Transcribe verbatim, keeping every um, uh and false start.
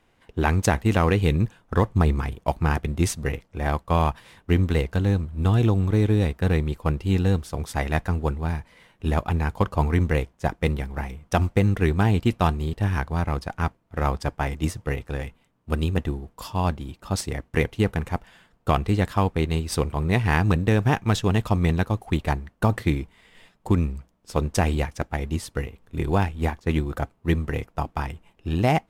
หลังจากที่เราได้เห็นรถใหม่ๆออกมาเป็นดิสเบรกแล้วก็ริมเบรกก็เริ่มน้อยลงเรื่อยๆก็เลยมีคนที่เริ่มสงสัยและกังวลว่าแล้วอนาคตของริมเบรกจะเป็นอย่างไรจำเป็นหรือไม่ที่ตอนนี้ถ้าหากว่าเราจะอัพเราจะไปดิสเบรกเลยวันนี้มาดูข้อดีข้อเสียเปรียบเทียบกันครับก่อนที่จะเข้าไปในส่วนของเนื้อหาเหมือนเดิมฮะมาชวนให้คอมเมนต์แล้วก็คุยกันก็คือคุณสนใจอยากจะไปดิสเบรกหรือว่าอยากจะอยู่กับริมเบรกต่อไปและ